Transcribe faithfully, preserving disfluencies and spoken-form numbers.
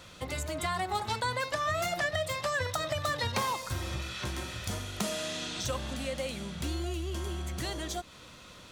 Despingeare vorbotă de ploaie, pe mergător în patima de foc. Jocul e de iubit când îl joc.